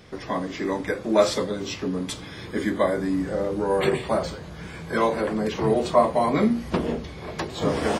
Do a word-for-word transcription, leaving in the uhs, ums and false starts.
Electronics, you don't get less of an instrument if you buy the uh, Rohrer Classic. They all have a nice roll top on them. So I've got